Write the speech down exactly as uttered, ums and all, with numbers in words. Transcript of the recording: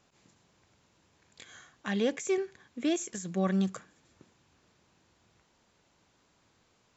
алексин весь сборник